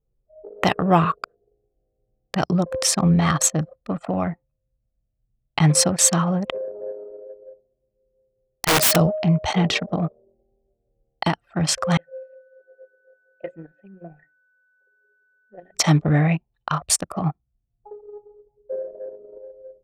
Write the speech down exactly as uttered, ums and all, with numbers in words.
that rock that looked so massive before, and so solid, and so impenetrable at first glance, is nothing more than a temporary obstacle.